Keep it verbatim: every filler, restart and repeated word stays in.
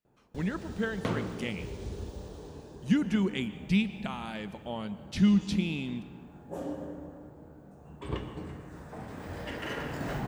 When you're preparing for a game, you do a deep dive on two teams.